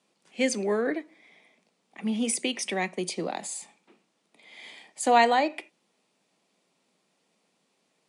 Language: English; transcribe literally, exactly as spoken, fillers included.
His word, I mean, he speaks directly to us. So I like